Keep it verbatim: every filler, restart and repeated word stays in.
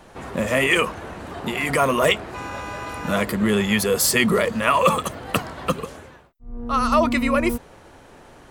Hey, you. You got a light? I could really use a cig right now. uh, I'll give you anything.